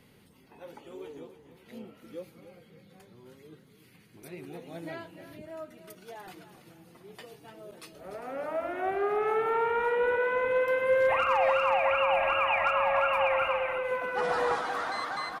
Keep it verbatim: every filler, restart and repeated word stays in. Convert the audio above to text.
Makanya mo ko na.